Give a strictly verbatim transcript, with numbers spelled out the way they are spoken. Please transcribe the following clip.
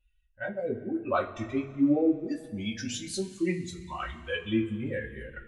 and I would like to take you all with me to see some friends of mine that live near here.